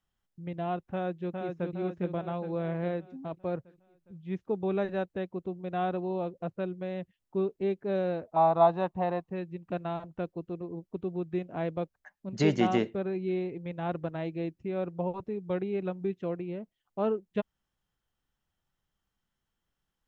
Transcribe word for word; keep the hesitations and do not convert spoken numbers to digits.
मीनार था जो कि सदियों से बना हुआ है, जहाँ पर जिसको बोला जाता है कुतुब मीनार, वो अ- असल में को एक अ, आ, राजा ठहरे थे जिनका नाम था कुतुब कुतुबुद्दीन ऐबक। जी उनके जी जी। नाम पर ये मीनार बनाई गई थी और बहुत ही बड़ी है, लंबी चौड़ी है। और